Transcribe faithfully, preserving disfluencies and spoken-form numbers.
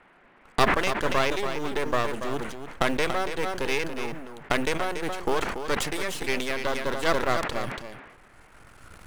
ਆਪਣੇ ਕਬਾਇਲੀ ਮੂਲ ਦੇ ਬਾਵਜੂਦ ਅੰਡੇਮਾਨ ਤੇ ਕਰੇਨ ਨੂੰ ਅੰਡੇਮਾਨ ਵਿੱਚ ਹੋਰ ਪਛੜੀਆਂ ਸ਼੍ਰੇਣੀਆਂ ਦਾ ਦਰਜਾ ਪ੍ਰਾਪਤ ਹੈ।